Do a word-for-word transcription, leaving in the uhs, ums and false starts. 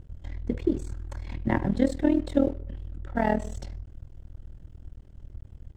the piece. Now I'm just going to press